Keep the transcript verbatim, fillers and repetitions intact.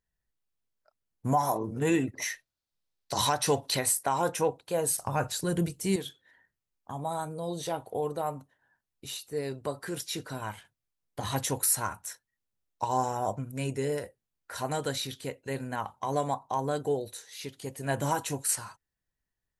Mal, mülk. Daha çok kes, daha çok kes. Ağaçları bitir. Aman ne olacak oradan işte bakır çıkar. Daha çok sat. Aa neydi? Kanada şirketlerine, Alama, Alagold şirketine daha çok sat.